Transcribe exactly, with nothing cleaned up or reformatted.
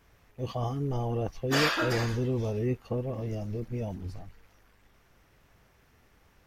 می خواهند مهارت های آینده را برای کار آینده بیاموزند.